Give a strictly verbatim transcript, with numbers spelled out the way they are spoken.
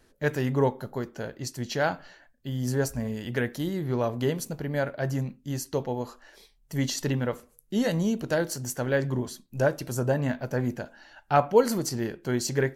Это игрок какой-то из Твича, и известные игроки, We Love Games, например, один из топовых Twitch-стримеров, и они пытаются доставлять груз, да, типа задания от Авито. А пользователи, то есть игроки,